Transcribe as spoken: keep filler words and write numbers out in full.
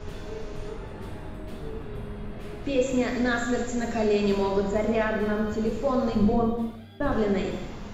Песня «Насмерть на колени могут» зарядном телефонный бон вставленный.